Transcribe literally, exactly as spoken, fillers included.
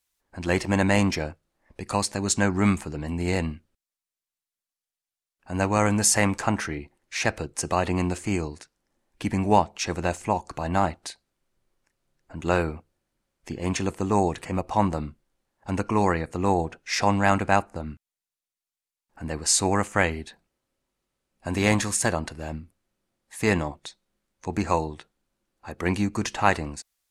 and laid him in a manger, because there was no room for them in the inn. And there were in the same country shepherds abiding in the field, keeping watch over their flock by night. And lo, the angel of the Lord came upon them, and the glory of the Lord shone round about them. And they were sore afraid. And the angel said unto them, Fear not, for behold, I bring you good tidings